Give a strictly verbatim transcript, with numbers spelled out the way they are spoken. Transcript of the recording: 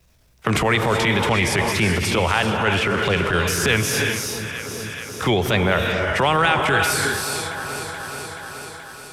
from twenty fourteen to twenty sixteen, but still hadn't registered a plate appearance since. Cool thing there. Toronto Raptors.